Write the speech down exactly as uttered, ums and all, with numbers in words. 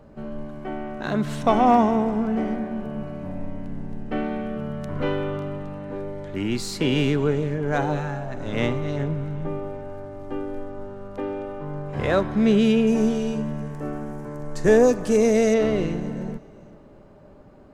I'm falling. Please see where I am. Help me to get